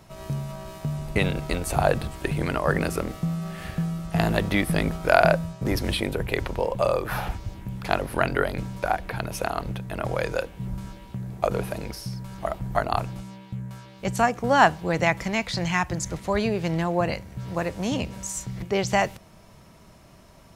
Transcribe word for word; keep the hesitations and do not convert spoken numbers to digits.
in, inside the human organism. And I do think that these machines are capable of kind of rendering that kind of sound in a way that other things are, are not. It's like love, where that connection happens before you even know what it, what it means. There's that